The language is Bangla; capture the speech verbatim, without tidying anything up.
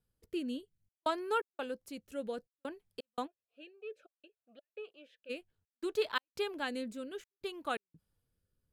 তিনি কন্নড় চলচ্চিত্র বচ্চন এবং হিন্দি ছবি ব্লাডি ইশকে দুটি আইটেম গানের জন্য শুটিং করেন।